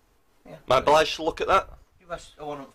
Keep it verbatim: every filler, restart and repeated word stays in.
Yeah. Might Blige look at that? You must, I want to